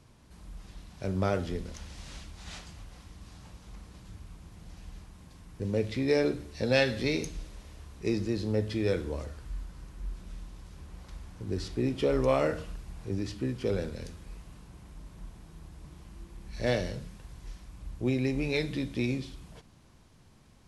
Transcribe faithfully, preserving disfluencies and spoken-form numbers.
and marginal. The material energy is this material world. The spiritual world is the spiritual energy. And we living entities